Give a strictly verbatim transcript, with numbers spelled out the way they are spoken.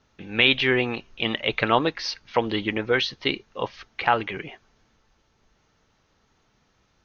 majoring in economics from the University of Calgary.